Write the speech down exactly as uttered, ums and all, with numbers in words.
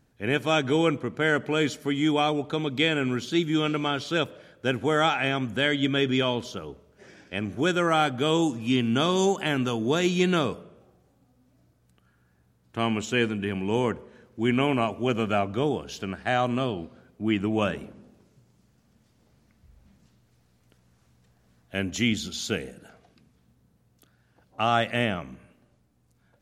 And if I go and prepare a place for you, I will come again and receive you unto myself, that where I am, there you may be also. And whither I go, ye know, and the way ye know. Thomas saith unto him, Lord, we know not whither thou goest, and how know we the way? And Jesus said, I am